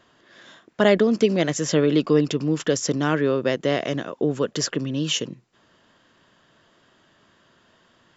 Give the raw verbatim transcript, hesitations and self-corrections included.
But I don't think we're necessarily going to move to a scenario where there an overt discrimination.